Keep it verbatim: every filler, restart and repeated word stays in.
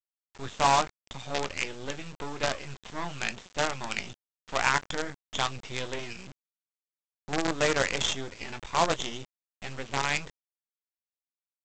resolved to hold a living Buddha enthronement ceremony for actor Zhang Tielin. Wu later issued an apology and resigned